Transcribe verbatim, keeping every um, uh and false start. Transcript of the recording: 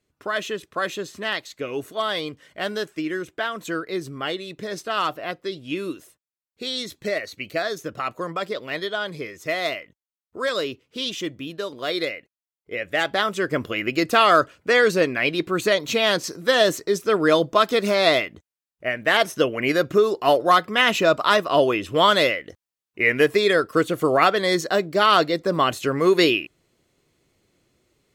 Precious, precious snacks go flying, and the theater's bouncer is mighty pissed off at the youth. He's pissed because the popcorn bucket landed on his head. Really, he should be delighted. If that bouncer can play the guitar, there's a ninety percent chance this is the real Buckethead. And that's the Winnie the Pooh alt-rock mashup I've always wanted. In the theater, Christopher Robin is agog at the monster movie.